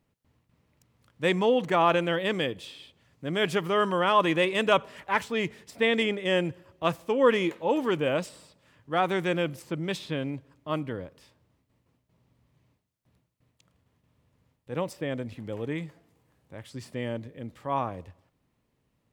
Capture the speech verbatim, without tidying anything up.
They mold God in their image, the image of their morality. They end up actually standing in authority over this rather than in submission under it. They don't stand in humility. They actually stand in pride.